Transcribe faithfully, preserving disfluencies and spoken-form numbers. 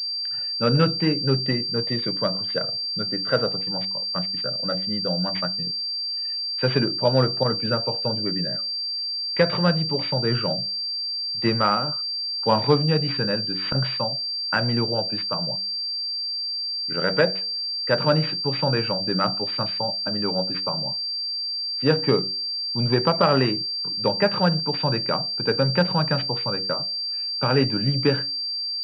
Donc, notez, notez, notez ce point crucial. Notez très attentivement ce point crucial. On a fini dans moins de cinq minutes. Ça, c'est vraiment le point le plus important du webinaire. quatre-vingt-dix pour cent des gens démarrent pour un revenu additionnel de cinq cents à mille euros en plus par mois. Je répète, quatre-vingt-dix pour cent des gens démarrent pour cinq cents à mille euros en plus par mois. C'est-à-dire que vous ne devez pas parler, dans quatre-vingt-dix pour cent des cas, peut-être même quatre-vingt-quinze pour cent des cas, parler de liberté